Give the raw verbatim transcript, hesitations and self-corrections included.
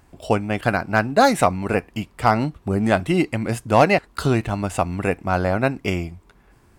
คนในขณะนั้นได้สำเร็จอีกครั้งเหมือนอย่างที่ เอ็ม เอส ดอส เนี่ยเคยทำมาสำเร็จมาแล้วนั่นเอง